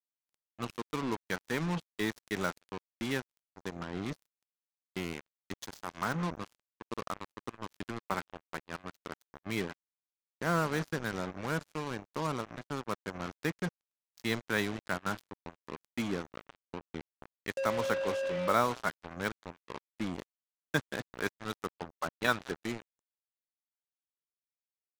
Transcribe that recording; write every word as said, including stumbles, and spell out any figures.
nosotros lo que hacemos es que las tortillas de maíz eh, hechas a mano, nosotros, a nosotros nos sirven para acompañar nuestras comidas. Cada vez en el almuerzo, en todas las mesas guatemaltecas, siempre hay un canasto con tortillas, ¿verdad? Porque estamos acostumbrados a comer con tortillas. Es nuestro acompañante, fíjense.